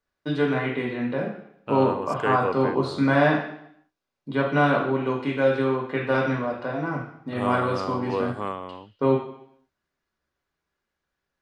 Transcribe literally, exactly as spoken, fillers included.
जो night agent है, हाँ, वो उसका ही हाँ, तो कॉपी हाँ। उसमें जो अपना वो लोकी का जो किरदार निभाता है ना, ये हाँ, मार्वल्स हाँ, मूवीज़ वो में, हाँ। तो